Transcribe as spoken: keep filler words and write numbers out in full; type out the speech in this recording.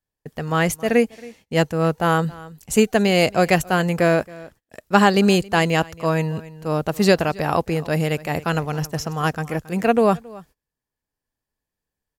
sitten maisteri. Ja tuota, siitä minä oikeastaan niin kuin vähän limittäin jatkoin tuota fysioterapiaa opintoihin, eli ekana vuonna sitten samaan aikaan kirjoittelin gradua.